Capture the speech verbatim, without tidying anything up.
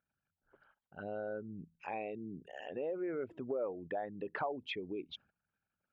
um, and an area of the world and the culture which